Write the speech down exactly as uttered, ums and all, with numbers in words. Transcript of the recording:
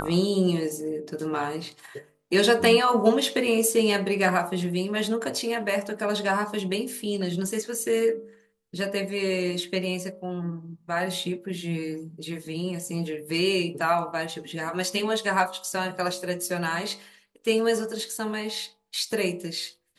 vinhos e tudo mais. Eu já tenho alguma experiência em abrir garrafas de vinho, mas nunca tinha aberto aquelas garrafas bem finas. Não sei se você já teve experiência com vários tipos de, de vinho, assim, de ver e tal, vários tipos de garrafas, mas tem umas garrafas que são aquelas tradicionais, e tem umas outras que são mais estreitas.